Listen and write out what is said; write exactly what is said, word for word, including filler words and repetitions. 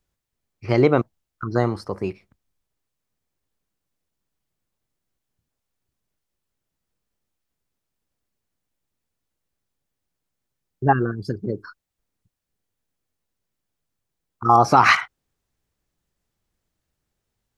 غالبا زي مستطيل. لا لا مش الحيطة. اه صح.